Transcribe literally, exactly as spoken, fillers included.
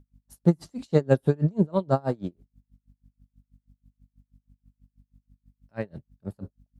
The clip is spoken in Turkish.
Spesifik şeyler söylediğin zaman daha iyi. Aynen. Mesela